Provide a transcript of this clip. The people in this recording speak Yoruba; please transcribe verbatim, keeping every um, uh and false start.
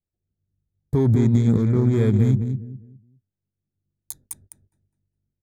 Tóbi ni olórí ẹbí.